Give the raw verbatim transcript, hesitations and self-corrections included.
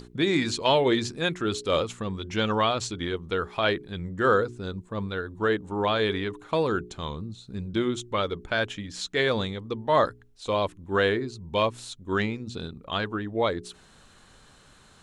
These always interest us from the generosity of their height and girth and from their great variety of colored tones induced by the patchy scaling of the bark, soft grays, buffs, greens, and ivory whites.